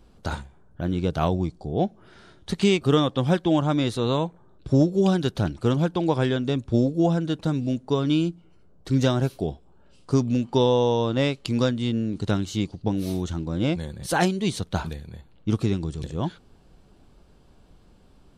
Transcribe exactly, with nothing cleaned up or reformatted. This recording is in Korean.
얘기가 나오고 있고 특히 그런 어떤 활동을 함에 있어서 보고한 듯한 그런 활동과 관련된 보고한 듯한 문건이 등장을 했고 그 문건에 김관진 그 당시 국방부 장관의 네네. 사인도 있었다. 네네. 이렇게 된 거죠. 네. 그죠?